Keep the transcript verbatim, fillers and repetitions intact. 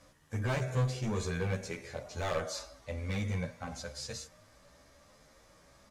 The guy thought he was a lunatic at large and made him unsuccessful.